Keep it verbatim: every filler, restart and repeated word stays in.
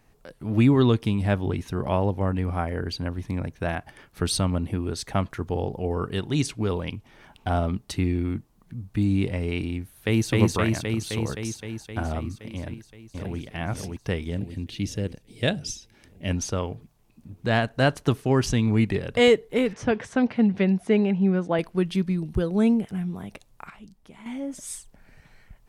we were looking heavily through all of our new hires and everything like that for someone who was comfortable or at least willing um, to be a face, face of a brand face, of sorts. Face, face, face, um, face, and, face, face, and we asked Tegan, and she said yes. And so that that's the forcing we did. It it took some convincing, and he was like, "Would you be willing?" And I'm like, "I guess."